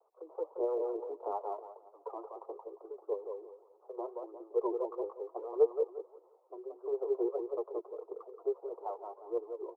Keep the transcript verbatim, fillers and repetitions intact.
little